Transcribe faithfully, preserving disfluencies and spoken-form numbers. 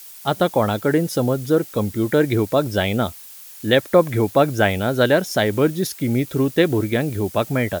आतां कोणाकडेन समज जर कंप्युटर घेवपाक जायना, लॅपटॉप घेवपाक जायना जाल्यार सायबर्ज स्किमी थ्रू ते भुरग्यांक घेवपाक मेळटात.